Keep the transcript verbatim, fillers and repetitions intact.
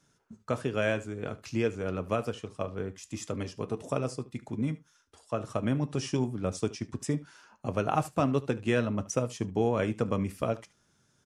כך ייראה הכלי הזה על הוואזה שלך, וכשתשתמש בו, אתה תוכל לעשות תיקונים, תוכל לחמם אותו שוב, לעשות שיפוצים, אבל אף פעם לא תגיע למצב שבו היית במפעל,